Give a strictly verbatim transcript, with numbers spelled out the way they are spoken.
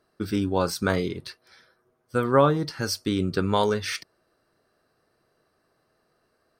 The movie was made. The ride has been demolished.